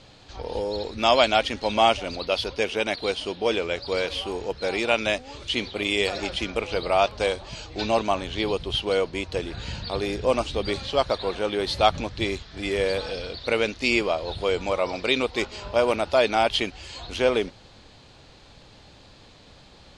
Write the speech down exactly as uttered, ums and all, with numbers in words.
Na ovaj način pomažemo da se te žene koje su oboljele, koje su operirane, čim prije i čim brže vrate u normalni život u svoje obitelji. Ali ono što bih svakako želio istaknuti je preventiva o kojoj moramo brinuti. Pa evo na taj način želim